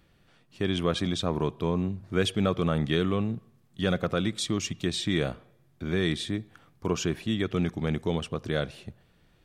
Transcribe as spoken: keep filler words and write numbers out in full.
Χέρις Βασίλης Αυρωτών, Δέσποινα των Αγγέλων, για να καταλήξει ως οικεσία, δέηση, προσευχή για τον Οικουμενικό μας Πατριάρχη.